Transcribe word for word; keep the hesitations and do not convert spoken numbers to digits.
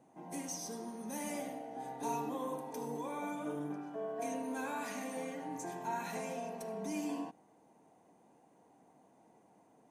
It's a man, I want the world in my hands. I hate to be